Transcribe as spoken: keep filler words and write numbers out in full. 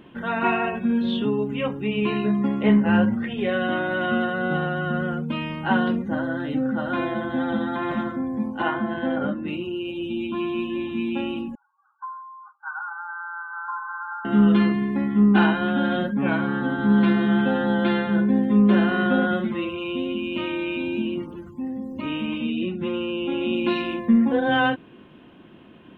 חג שוב יוביל אל התחייה, אתה אינך עמי. אתה תמיד עימי, רק